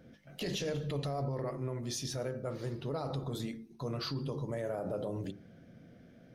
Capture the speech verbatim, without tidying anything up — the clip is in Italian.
Che certo Tabor non vi si sarebbe avventurato così, conosciuto com'era da don Vito.